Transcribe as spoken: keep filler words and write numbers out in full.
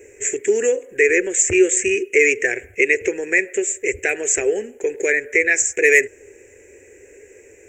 futuro debemos sí o sí evitar. En estos momentos estamos aún con cuarentenas preventivas.